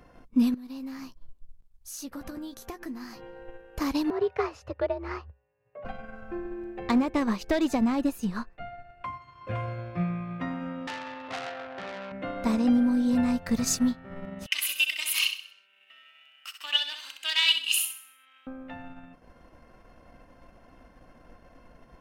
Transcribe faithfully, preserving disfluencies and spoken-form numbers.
眠れない。仕事に行きたくない。誰も理解してくれない。あなたは一人じゃないですよ。誰にも言えない苦しみ、聞かせてください。心のホットラインです。